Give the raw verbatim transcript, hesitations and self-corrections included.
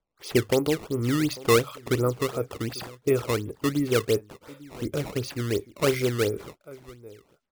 C'est pendant son ministère que l'impératrice et reine Élisabeth fut assassinée à Genève.